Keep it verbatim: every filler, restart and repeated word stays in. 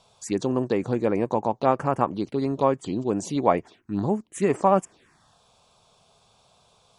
而中東地區嘅另一個國家卡塔爾亦都應該轉換思維，唔好只係花